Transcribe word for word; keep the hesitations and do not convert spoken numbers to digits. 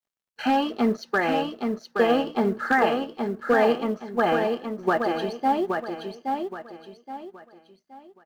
Pay and spray, and spray and pray and pray and sway. What did you say? What did you say? What did you say? What did you say?